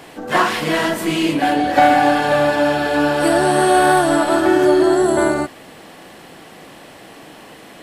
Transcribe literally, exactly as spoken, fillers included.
تحيا فينا الآن.